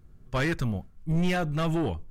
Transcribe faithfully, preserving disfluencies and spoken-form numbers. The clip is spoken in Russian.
Поэтому ни одного